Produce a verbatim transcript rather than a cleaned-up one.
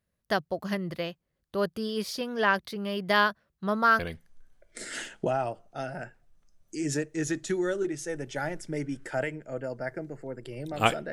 ꯇ ꯄꯣꯛꯍꯟꯗ꯭ꯔꯦ, ꯇꯣꯇꯤ ꯏꯁꯤꯡ ꯂꯥꯛꯇ꯭ꯔꯤꯉꯩꯗ ꯃꯃꯥꯡ Wow. Uh, is it is it too early to say the Giants may be cutting Odell Beckham before the game on I, Sunday?